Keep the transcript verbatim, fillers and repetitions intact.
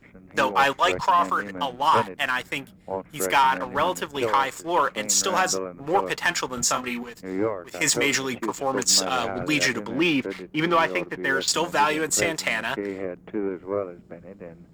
Though I like Crawford a lot, and I think he's got a relatively high floor and still has more potential than somebody with, with his major league performance uh, would lead you to believe, even though I think that there's still value in Santana.